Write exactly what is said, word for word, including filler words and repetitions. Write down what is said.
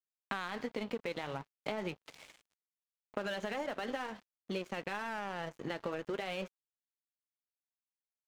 Ah, antes tenés que pelarla. Es así. Cuando la sacás de la palta, le sacás la cobertura es